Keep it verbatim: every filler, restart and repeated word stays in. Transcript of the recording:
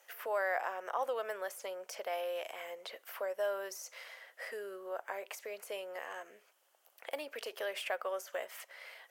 for um, all the women listening today, and for those who are experiencing um, any particular struggles with